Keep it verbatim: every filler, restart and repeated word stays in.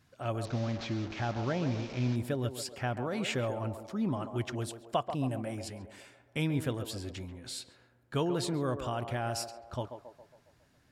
I was going to Cabaret, Amy Phillips' Cabaret show on Fremont, which was fucking amazing. Amy Phillips is a genius. Go listen to her podcast called